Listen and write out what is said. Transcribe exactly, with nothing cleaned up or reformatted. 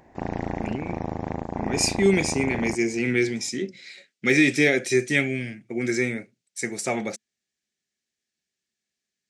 Nem mais filme, assim, né? Mais desenho mesmo em si. Mas aí, tem, você tem algum, algum desenho que você gostava bastante?